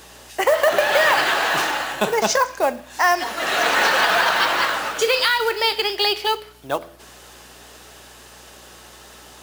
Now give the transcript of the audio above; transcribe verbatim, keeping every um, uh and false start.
With a shotgun. Um, do you think I would make it in Glee Club? Nope.